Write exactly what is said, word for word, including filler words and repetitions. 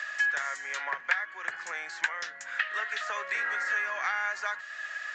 Stab me in my back with a clean smirk. Looking so deep into your eyes, I